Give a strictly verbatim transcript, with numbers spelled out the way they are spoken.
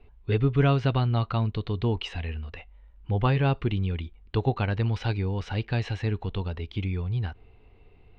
ウェブブラウザ版のアカウントと同期されるので、モバイルアプリによりどこからでも作業を再開させることができるようになった。